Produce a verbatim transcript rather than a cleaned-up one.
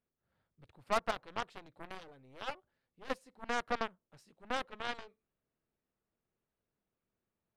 בתקופת ההקמה, כשאני קונה על הנייר, יש סיכוני הקמה. הסיכוני הקמה הם